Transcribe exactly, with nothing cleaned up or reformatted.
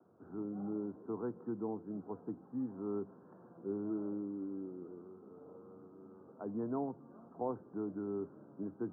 Je ne serai que dans une perspective euh, euh, aliénante, proche de, de, d'une espèce